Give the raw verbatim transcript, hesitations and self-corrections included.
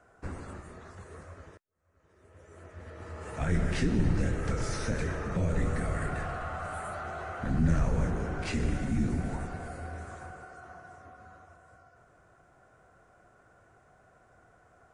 I killed that pathetic bodyguard, and now I will kill you.